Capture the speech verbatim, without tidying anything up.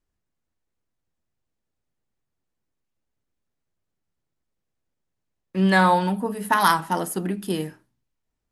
Não, nunca ouvi falar. Fala sobre o quê?